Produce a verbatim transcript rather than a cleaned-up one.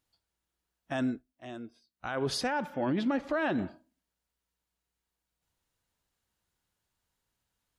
And, and I was sad for him. He's my friend.